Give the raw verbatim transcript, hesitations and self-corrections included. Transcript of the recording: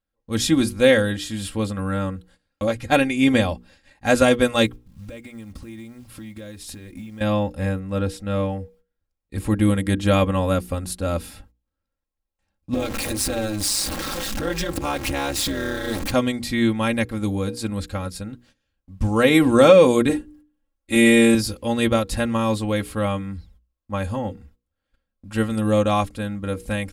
Well, she was there. She just wasn't around. I got an email. As I've been, like, begging and pleading for you guys to email and let us know if we're doing a good job and all that fun stuff. Look, it says, heard your podcast. You're coming to my neck of the woods in Wisconsin. Bray Road is only about ten miles away from my home. Driven the road often, but have thanked